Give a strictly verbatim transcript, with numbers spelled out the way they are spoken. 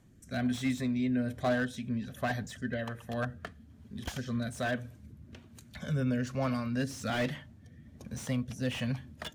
that I'm just using the nose pliers, so you can use a flathead screwdriver for. Just push on that side. And then there's one on this side in the same position.